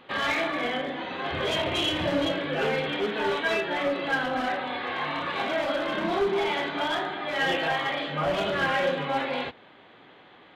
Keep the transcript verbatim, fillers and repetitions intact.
Those who help us realize we are important.